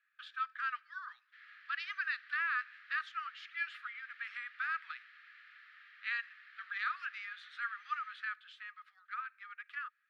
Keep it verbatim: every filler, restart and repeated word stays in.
messed up kind of world. But even at that, that's no excuse for you to behave badly. And the reality is, is every one of us have to stand before God and give an account.